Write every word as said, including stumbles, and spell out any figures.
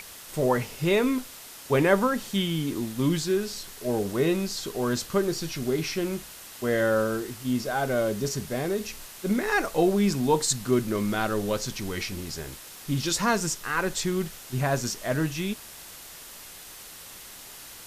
for him, whenever he loses or wins or is put in a situation where he's at a disadvantage, the man always looks good no matter what situation he's in. He just has this attitude, he has this energy.